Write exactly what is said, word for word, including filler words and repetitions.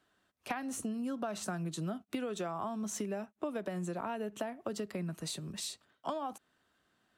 Kendisinin yıl başlangıcını bir Ocağı almasıyla bu ve benzeri adetler Ocak ayına taşınmış. on altı